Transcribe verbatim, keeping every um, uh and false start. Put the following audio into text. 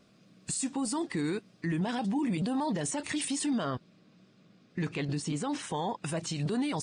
Supposons que le marabout lui demande un sacrifice humain. Lequel de ses enfants va-t-il donner en